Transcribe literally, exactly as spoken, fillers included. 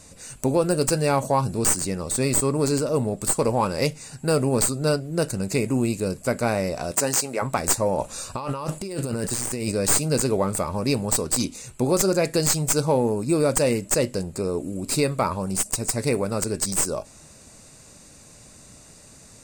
不过那个真的要花很多时间哦，所以说如果这只恶魔不错的话呢，诶，那如果是那那可能可以录一个大概呃占星两百抽哦。好，然后第二个呢就是这一个新的这个玩法哈，猎魔手记。不过这个在更新之后又要再再等个五天吧哈，你才才可以玩到这个机制哦。